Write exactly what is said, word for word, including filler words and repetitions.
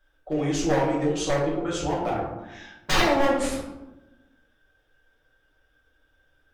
Com isso, o homem deu um salto e começou a andar.